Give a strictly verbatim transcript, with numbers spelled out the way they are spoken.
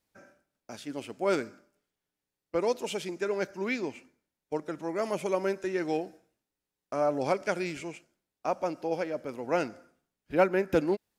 así no se puede. Pero otros se sintieron excluidos porque el programa solamente llegó a los Alcarrizos, a Pantoja y a Pedro Brán. Realmente nunca